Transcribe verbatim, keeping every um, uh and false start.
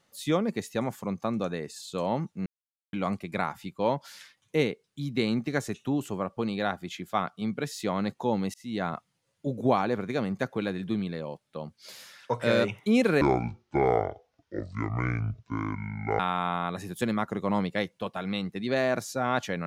situazione che stiamo affrontando adesso, quello anche grafico, è identica se tu sovrapponi i grafici, fa impressione come sia uguale praticamente a quella del duemilaotto. Ok. Eh, in realtà ovviamente la... la situazione macroeconomica è totalmente diversa, cioè non